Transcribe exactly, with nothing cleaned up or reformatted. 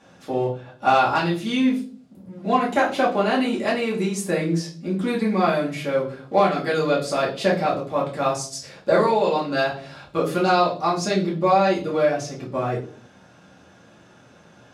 for. Uh, and if you want to catch up on any any of these things, including my own show, why not go to the website, check out the podcasts. They're all on there. But for now, I'm saying goodbye the way I say goodbye.